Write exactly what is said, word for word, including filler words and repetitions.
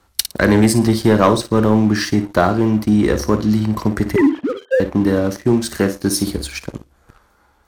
Eine wesentliche Herausforderung besteht darin, die erforderlichen Kompetenzen der Führungskräfte sicherzustellen.